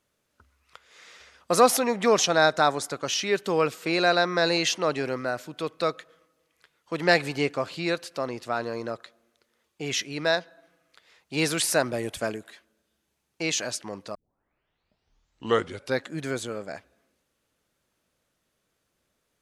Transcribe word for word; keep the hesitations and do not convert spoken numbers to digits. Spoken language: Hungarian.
Az asszonyok gyorsan eltávoztak a sírtól, félelemmel és nagy örömmel futottak, hogy megvigyék a hírt tanítványainak. És íme, Jézus szembe jött velük, és ezt mondta: legyetek üdvözölve.